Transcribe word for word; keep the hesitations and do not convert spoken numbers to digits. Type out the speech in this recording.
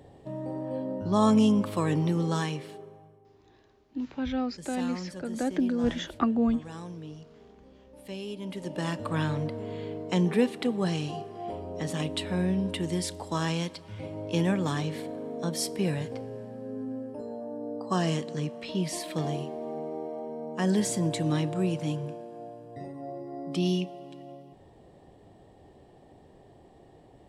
longing for a new life. Ну, пожалуйста, Алиса, когда ты говоришь огонь? Fade into the background and drift away as I turn to this quiet inner life of spirit. Quietly, peacefully, I listen to my breathing. Deep